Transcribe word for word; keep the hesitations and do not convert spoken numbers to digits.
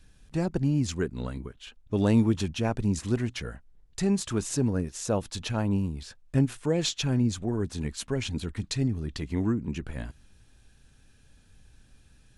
Japanese written language, the language of Japanese literature, tends to assimilate itself to Chinese, and fresh Chinese words and expressions are continually taking root in Japan.